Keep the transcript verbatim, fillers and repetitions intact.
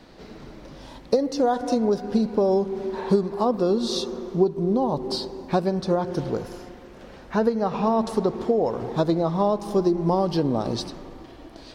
Interacting with people whom others would not have interacted with. Having a heart for the poor, having a heart for the marginalized.